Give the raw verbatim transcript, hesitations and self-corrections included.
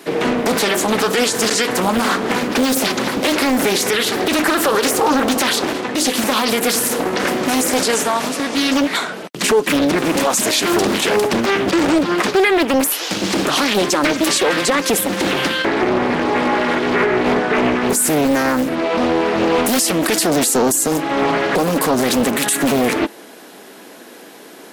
Bu telefonu da değiştirecektim ama neyse, ekranı değiştirir, bir de kılıf alırız, olur biter. Bir şekilde hallederiz. Neyse, cezamızı ödeyelim. Çok ünlü bir pasta şefi olacak. Bilemediniz. Daha heyecanlı bir şey olacak kesin. Sinem, yaşım kaç olursa olsun onun kollarında güç buluyorum.